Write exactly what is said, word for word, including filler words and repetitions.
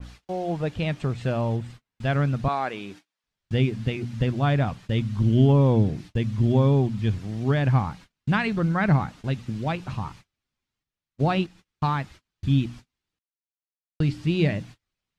all the cancer cells that are in the body, they they they light up. They glow. They glow just red hot. Not even red hot, like white hot. White hot heat. You see it